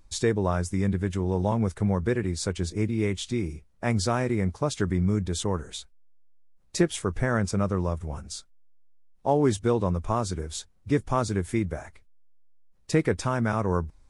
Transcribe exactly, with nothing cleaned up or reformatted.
stabilize the individual along with comorbidities such as A D H D, anxiety and cluster B mood disorders. Tips for parents and other loved ones. Always build on the positives, give positive feedback. Take a time out or a